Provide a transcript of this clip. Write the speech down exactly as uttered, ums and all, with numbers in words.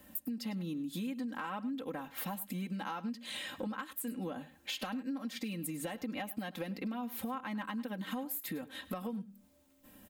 Termin jeden Abend oder fast jeden Abend um achtzehn Uhr standen und stehen sie seit dem ersten Advent immer vor einer anderen Haustür. Warum?